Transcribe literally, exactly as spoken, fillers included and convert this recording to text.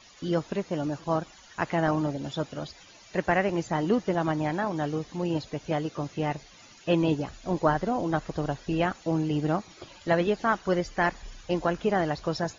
y ofrece lo mejor a cada uno de nosotros. Reparar en esa luz de la mañana, una luz muy especial, y confiar en ella. Un cuadro, una fotografía, un libro. La belleza puede estar en cualquiera de las cosas